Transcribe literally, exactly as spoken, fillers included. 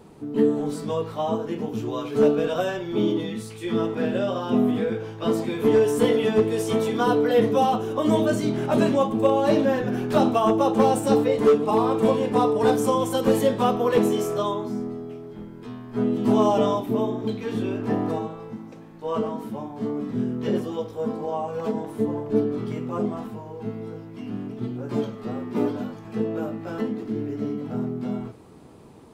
On se moquera des bourgeois, je t'appellerai Minus, tu m'appelleras vieux, parce que vieux c'est mieux que si tu m'appelais pas. Oh non vas-y, appelle-moi pas, et même papa, papa ça fait deux pas. Un premier pas pour l'absence, un deuxième pas pour l'existence. Toi l'enfant que je n'ai pas, toi l'enfant des autres, toi l'enfant qui est pas de ma faute.